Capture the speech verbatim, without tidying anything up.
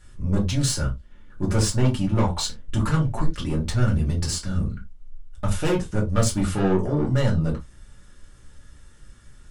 Medusa, with the snaky locks, to come quickly and turn him into stone. A fate that must befall all men that